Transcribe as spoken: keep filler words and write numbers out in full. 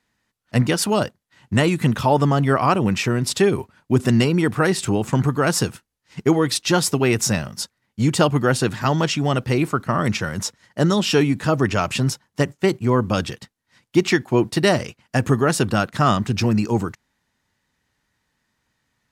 And guess what? Now you can call them on your auto insurance too with the Name Your Price tool from Progressive. It works just the way it sounds. You tell Progressive how much you want to pay for car insurance, and they'll show you coverage options that fit your budget. Get your quote today at progressive dot com to join the over